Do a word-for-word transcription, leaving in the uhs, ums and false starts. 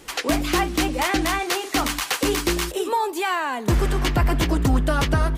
وتحقق امانيكم. اي اي مونديال توكو توكو تاكا توكو تو تا تا